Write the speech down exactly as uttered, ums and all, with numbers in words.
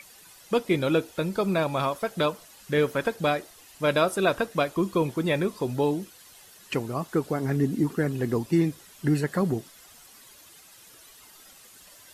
Bất kỳ nỗ lực tấn công nào mà họ phát động đều phải thất bại, và đó sẽ là thất bại cuối cùng của nhà nước khủng bố. Trong đó, cơ quan an ninh Ukraine lần đầu tiên đưa ra cáo buộc